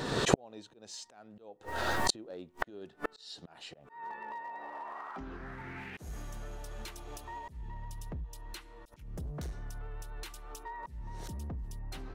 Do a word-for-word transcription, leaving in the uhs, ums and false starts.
Which one is going to stand up to a good smashing?